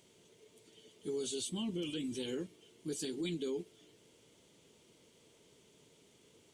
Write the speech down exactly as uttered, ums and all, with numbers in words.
There was a small building there with a window